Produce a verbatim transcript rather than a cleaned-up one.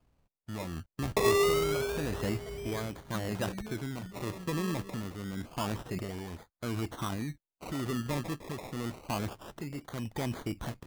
One. Facility. Wildfire justice and natural filling mechanism in forested areas. Over time, proven vegetation in forests to become densely packed